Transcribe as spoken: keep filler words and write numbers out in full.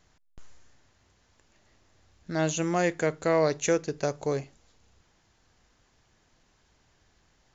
нажимай какао че ты такой